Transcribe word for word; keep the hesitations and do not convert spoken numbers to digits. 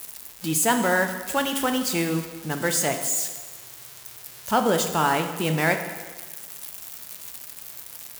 December twenty twenty-two, number six. Published by the American